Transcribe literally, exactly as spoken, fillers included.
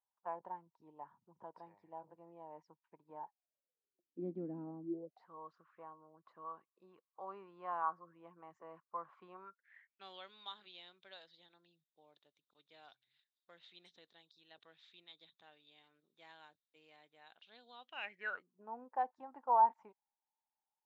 estar tranquila, no estar Sí. tranquila porque mi bebé sufría. Ella lloraba mucho, sufría mucho y hoy día, a sus diez meses, por fin no duermo más bien, pero eso ya no me importa, tipo, ya por fin estoy tranquila, por fin ella está bien, ya gatea, ya re guapa. Yo nunca, ¿quién pico va a decir?